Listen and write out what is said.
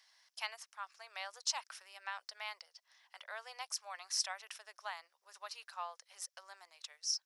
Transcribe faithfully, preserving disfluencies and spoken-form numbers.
Kenneth promptly mailed a check for the amount demanded, and early next morning started for the Glen with what he called his eliminators.